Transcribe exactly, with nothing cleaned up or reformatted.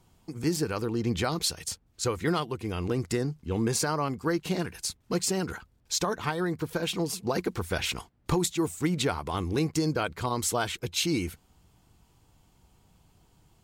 visit other leading job sites. So if you're not looking on LinkedIn, you'll miss out on great candidates like Sandra. Start hiring professionals like a professional. Post your free job on linkedin dot com slash achieve